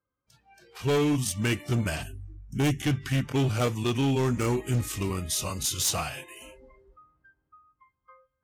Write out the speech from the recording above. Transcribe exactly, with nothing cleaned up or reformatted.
Clothes make the man. Naked people have little or no influence on society.